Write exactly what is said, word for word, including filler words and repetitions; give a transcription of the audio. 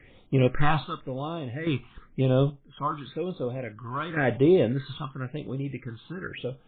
you know, pass up the line, hey, you know, Sergeant so-and-so had a great idea, and this is something I think we need to consider. So